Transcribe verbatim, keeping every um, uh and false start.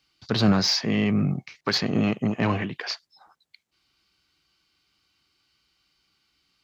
personas eh, pues, eh, eh, evangélicas.